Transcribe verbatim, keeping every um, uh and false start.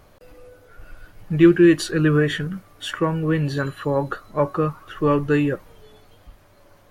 Due to its elevation, strong winds and fog occur throughout the year.